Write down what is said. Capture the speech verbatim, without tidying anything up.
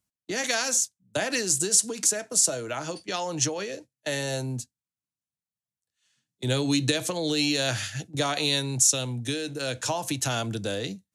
yeah, guys, that is this week's episode. I hope y'all enjoy it. And, you know, we definitely uh, got in some good uh, coffee time today.